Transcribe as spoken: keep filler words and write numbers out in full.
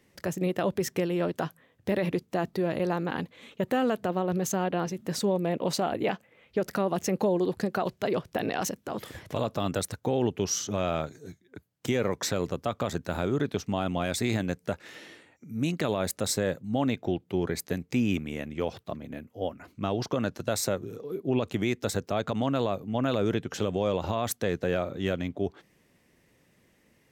jotka niitä opiskelijoita perehdyttää työelämään. Ja tällä tavalla me saadaan sitten Suomeen osaajia, jotka ovat sen koulutuksen kautta jo tänne asettautuneet. Palataan tästä koulutuskierrokselta takaisin tähän yritysmaailmaan ja siihen, että minkälaista se monikulttuuristen tiimien johtaminen on? Mä uskon, että tässä Ullakin viittasi, että aika monella, monella yrityksellä voi olla haasteita ja, ja niin kuin